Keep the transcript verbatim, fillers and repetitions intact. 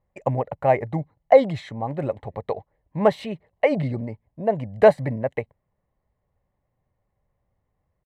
ꯑꯃꯣꯠ-ꯑꯀꯥꯏ ꯑꯗꯨ ꯑꯩꯒꯤ ꯁꯨꯃꯥꯡꯗ ꯂꯪꯊꯣꯛꯄ ꯇꯣꯛꯑꯣ꯫ ꯃꯁꯤ ꯑꯩꯒꯤ ꯌꯨꯝꯅꯤ, ꯅꯪꯒꯤ ꯗꯁꯠꯕꯤꯟ ꯅꯠꯇꯦ!